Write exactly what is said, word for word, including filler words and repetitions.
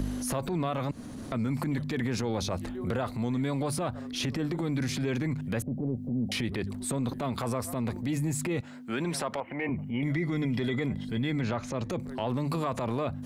сату нарығын мүмкіндіктерге жол ашады. Бірақ мұнымен қоса шетелдік өндірушілердің бәсекелестігін күшейтеді. Сондықтан қазақстандық бизнеске өнім сапасы мен еңбек өнімділігін үнемі жақсартып, алдыңғы қатарлы